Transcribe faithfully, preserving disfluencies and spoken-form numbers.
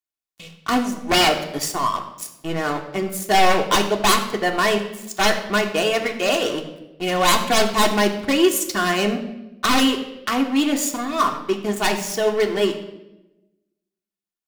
I love the Psalms, you know, and so I go back to them. I start my day every day. You know, after I've had my praise time, I I read a psalm because I so relate